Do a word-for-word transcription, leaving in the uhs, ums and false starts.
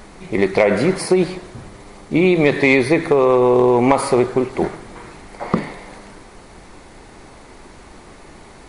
или традиций и метаязык массовой культуры.